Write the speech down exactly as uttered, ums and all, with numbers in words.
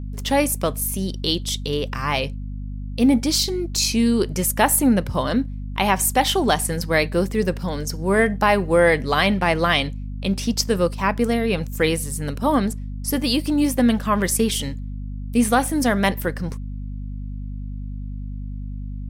Chai is spelled C H A I. In addition to discussing the poem, I have special lessons where I go through the poems word by word, line by line, and teach the vocabulary and phrases in the poems so that you can use them in conversation. These lessons are meant for complete